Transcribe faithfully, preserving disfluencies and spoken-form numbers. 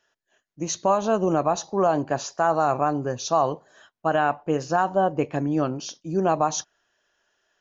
Disposa d'una bàscula encastada arran de sòl per a pesada de camions i una bàscula